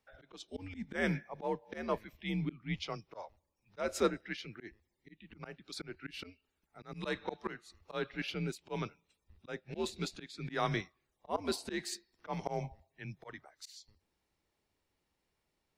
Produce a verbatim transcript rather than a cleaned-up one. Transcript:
because only then about ten or fifteen will reach on top. That's our attrition rate, eighty to ninety percent attrition, and unlike corporates, our attrition is permanent. Like most mistakes in the army, our mistakes come home in body bags.